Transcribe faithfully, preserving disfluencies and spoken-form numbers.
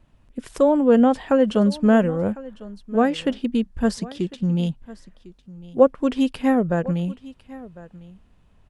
If Thorn were not Hallijohn's murderer, why should he be persecuting me? What would he care about me?